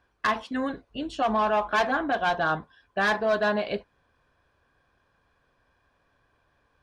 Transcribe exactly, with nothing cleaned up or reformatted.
اکنون این شما را قدم به قدم در دادن